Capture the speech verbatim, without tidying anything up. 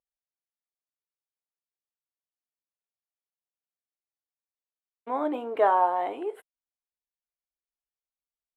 Morning, guys.